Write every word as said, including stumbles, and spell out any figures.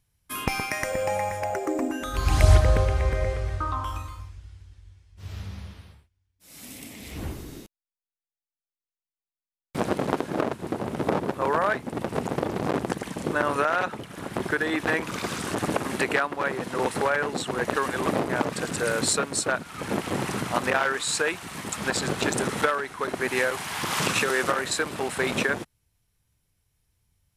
Alright, now there, good evening. I'm Deganwy in North Wales. We're currently looking out at a sunset on the Irish Sea. This is just a very quick video to show you a very simple feature.